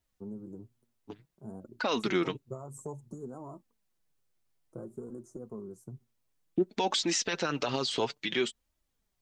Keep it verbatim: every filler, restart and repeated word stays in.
Ne bileyim. Ee, Kaldırıyorum. Kickbox daha soft değil ama belki öyle bir şey yapabilirsin. Kickbox nispeten daha soft biliyorsun.